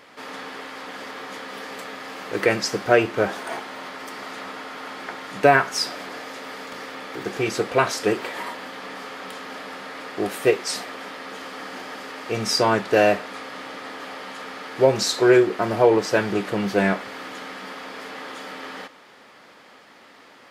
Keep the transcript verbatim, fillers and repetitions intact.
against the paper. That the piece of plastic will fit inside there. One screw and the whole assembly comes out.